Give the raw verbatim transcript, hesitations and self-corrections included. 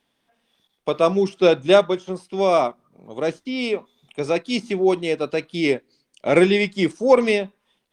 потому что для большинства в России казаки сегодня это такие ролевики в форме,